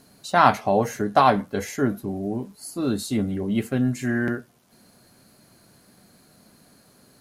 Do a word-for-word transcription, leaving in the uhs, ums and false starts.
夏朝时大禹的氏族姒姓有一分支。